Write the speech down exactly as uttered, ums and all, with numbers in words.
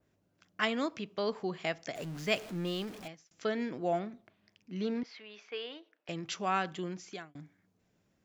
I know people who have the exact name as Fann Wong Lim Swee Say and Chua Joon Siang